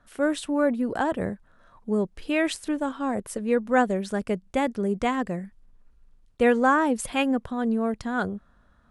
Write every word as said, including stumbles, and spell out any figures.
first word you utter will pierce through the hearts of your brothers like a deadly dagger. Their lives hang upon your tongue.